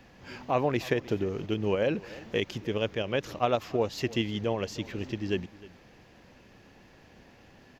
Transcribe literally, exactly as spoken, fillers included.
avant les fêtes de, de Noël, et qui devrait permettre à la fois, c'est évident, la sécurité des habitants.